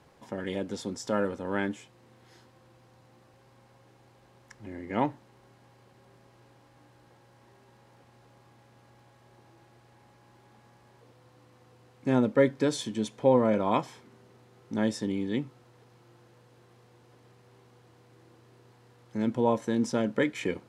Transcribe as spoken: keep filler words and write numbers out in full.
I've already had this one started with a wrench. There you go. Now the brake disc should just pull right off. Nice and easy. And then pull off the inside brake shoe.